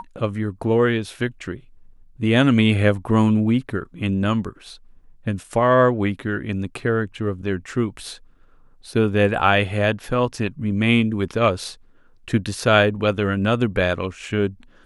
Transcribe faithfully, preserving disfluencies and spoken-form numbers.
of your glorious victory, the enemy have grown weaker in numbers and far weaker in the character of their troops, so that I had felt it remained with us to decide whether another battle should